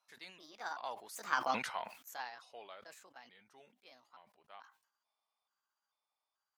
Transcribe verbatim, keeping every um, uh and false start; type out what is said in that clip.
史丁尼的奥古斯塔广场在后来的数百年中变化不大。